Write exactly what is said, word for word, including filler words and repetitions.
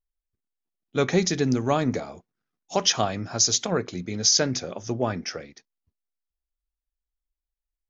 Located in the Rheingau, Hochheim has historically been a centre of the wine trade.